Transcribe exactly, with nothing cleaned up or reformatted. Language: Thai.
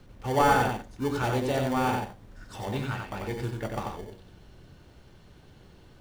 เพราะว่าลูกค้าได้แจ้งว่าของที่หายไปก็คือกระเป๋า